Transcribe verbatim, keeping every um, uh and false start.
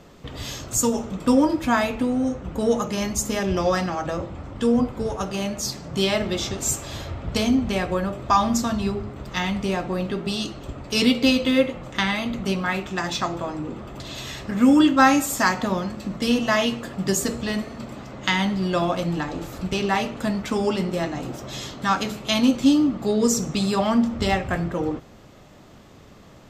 So don't try to go against their law and order. Don't go against their wishes. Then they are going to pounce on you and they are going to be irritated and they might lash out on you. Ruled by Saturn, they like discipline and law in life. They like control in their life. Now, if anything goes beyond their control,